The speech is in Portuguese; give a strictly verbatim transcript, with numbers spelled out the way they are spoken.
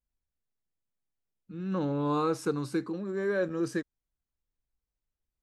Nossa, não sei como, é, não sei.